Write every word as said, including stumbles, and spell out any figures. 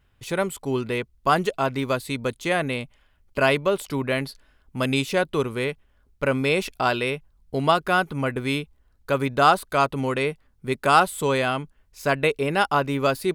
ਆਸ਼ਰਮ school ਦੇ ਪੰਜ ਆਦਿਵਾਸੀ ਬੱਚਿਆਂ ਨੇ ਟ੍ਰਾਈਬਲ ਸਟੂਡੈਂਟਸ ਮਨੀਸ਼ਾ ਧੁਰਵੇ, ਪ੍ਰਮੇਸ਼ ਆਲੇ, ਉਮਾਕਾਂਤ ਮਡਵੀ, ਕਵਿਦਾਸ ਕਾਤਮੋੜੇ, ਵਿਕਾਸ ਸੋਯਾਮ ਸਾਡੇ ਇਨ੍ਹਾਂ ਆਦਿਵਾਸੀ